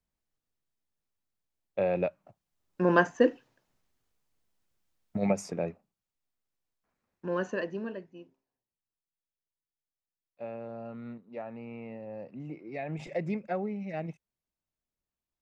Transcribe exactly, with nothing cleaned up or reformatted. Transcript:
آه لا. ممثل. ممثل ايوه. ممثل قديم ولا جديد؟ آم، يعني يعني مش قديم قوي يعني.